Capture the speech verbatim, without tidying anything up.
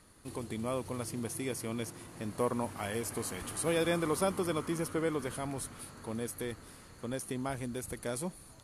Han continuado con las investigaciones en torno a estos hechos. Soy Adrián de los Santos de Noticias P B, los dejamos con, este, con esta imagen de este caso.